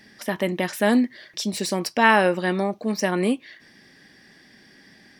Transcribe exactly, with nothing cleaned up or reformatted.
Certaines personnes qui ne se sentent pas vraiment concernées